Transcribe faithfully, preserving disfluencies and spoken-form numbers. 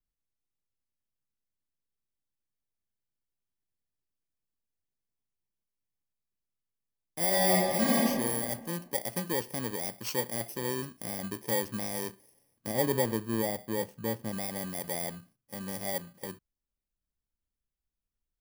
Um, I'm not sure. I think I think it was kind of the opposite actually, um, because my my older brother grew up with both my mom and my dad, and they had a